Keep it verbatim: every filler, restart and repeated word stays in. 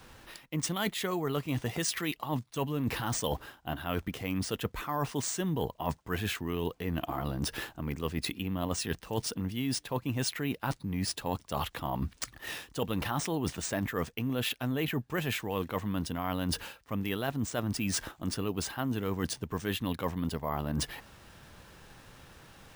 In tonight's show, we're looking at the history of Dublin Castle and how it became such a powerful symbol of British rule in Ireland. And we'd love you to email us your thoughts and views, talkinghistory at newstalk dot com. Dublin Castle was the centre of English and later British royal government in Ireland from the eleven seventies until it was handed over to the Provisional Government of Ireland